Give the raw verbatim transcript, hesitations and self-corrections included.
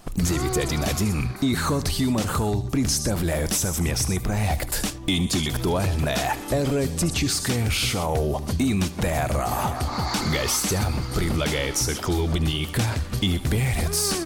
девять один один и Hot Humor Hall представляют совместный проект. Интеллектуальное эротическое шоу «Интеро». Гостям предлагается клубника и перец.